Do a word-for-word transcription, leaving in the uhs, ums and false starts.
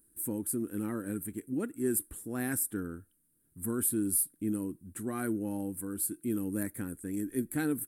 folks in, in our edification, what is plaster versus, you know, drywall versus, you know, that kind of thing? It, it kind of